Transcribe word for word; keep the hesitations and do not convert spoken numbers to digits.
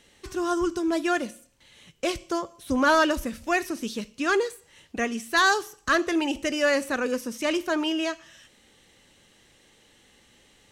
nuestros adultos mayores. Esto, sumado a los esfuerzos y gestiones realizados ante el Ministerio de Desarrollo Social y Familia